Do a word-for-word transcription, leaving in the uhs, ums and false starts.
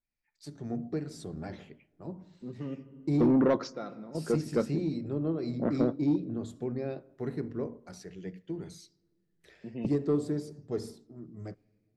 Es como un personaje, ¿no? Ujú. Y Como un rockstar, ¿no? sí, Casi, sí, casi. sí, no, no, no, y, Ajá. y- y nos pone a, por ejemplo, a hacer lecturas. Y Ujú. entonces, pues, me